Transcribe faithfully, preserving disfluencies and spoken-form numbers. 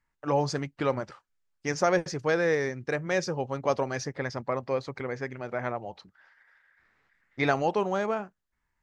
los once mil kilómetros. Quién sabe si fue de, en tres meses o fue en cuatro meses que le zamparon todos esos kilómetros de kilometraje a la moto. Y la moto nueva